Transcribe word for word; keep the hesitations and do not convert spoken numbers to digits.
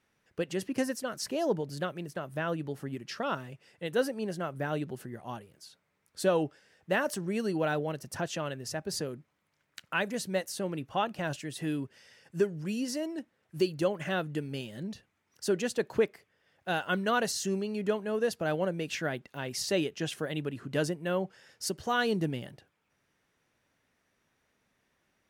But just because it's not scalable does not mean it's not valuable for you to try, and it doesn't mean it's not valuable for your audience. So that's really what I wanted to touch on in this episode. I've just met so many podcasters who the reason they don't have demand, so just a quick, uh, I'm not assuming you don't know this, but I want to make sure I, I say it just for anybody who doesn't know. Supply and demand.